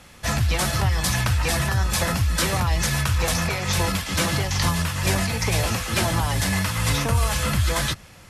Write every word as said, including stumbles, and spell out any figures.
your plans, your number, your eyes, your schedule, your desktop, your details, your life. Show us your